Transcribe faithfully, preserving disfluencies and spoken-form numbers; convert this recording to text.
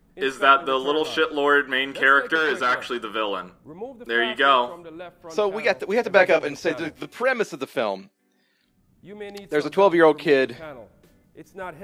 is that the little shitlord main character is actually the villain. There you go. So we got to, we have to back up and say the, the premise of the film. There's a twelve-year-old kid. It's not